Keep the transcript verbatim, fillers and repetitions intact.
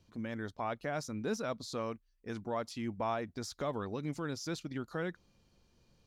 Commanders podcast, and this episode is brought to you by Discover. Looking for an assist with your credit